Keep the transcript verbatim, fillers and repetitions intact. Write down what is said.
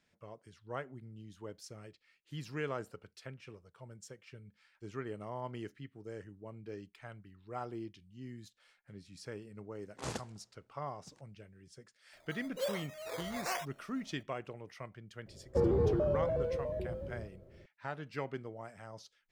about this right-wing news website. He's realized the potential of the comment section. There's really an army of people there who one day can be rallied and used. And as you say, in a way that comes to pass on January sixth. But in between, he is recruited by Donald Trump in twenty sixteen to run the Trump campaign, had a job in the White House,